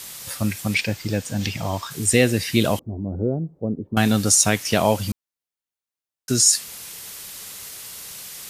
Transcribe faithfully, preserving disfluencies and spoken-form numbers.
von, von Steffi letztendlich auch sehr, sehr viel auch nochmal hören. Und ich meine, und das zeigt ja auch, ich meine, das